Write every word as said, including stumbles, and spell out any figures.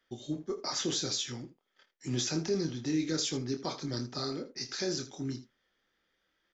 Groupe, associations, une centaine de délégations départementales et treize commis.